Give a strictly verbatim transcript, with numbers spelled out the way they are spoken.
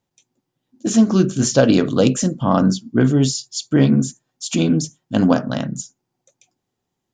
This includes the study of lakes and ponds, rivers, springs, streams, and wetlands.